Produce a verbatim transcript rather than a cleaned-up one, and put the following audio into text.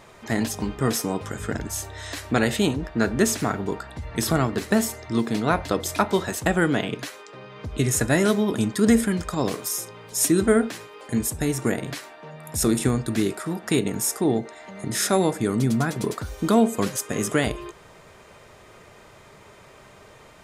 depends on personal preference, but I think that this MacBook is one of the best looking laptops Apple has ever made. It is available in two different colors, silver and space gray. So if you want to be a cool kid in school and show off your new MacBook, go for the space gray.